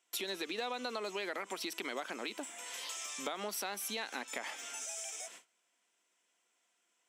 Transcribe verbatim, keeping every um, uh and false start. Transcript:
de vida, banda, no las voy a agarrar por si es que me bajan ahorita. Vamos hacia acá.